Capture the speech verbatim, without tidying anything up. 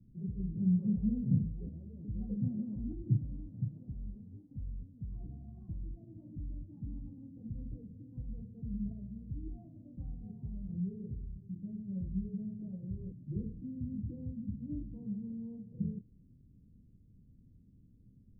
Por favor.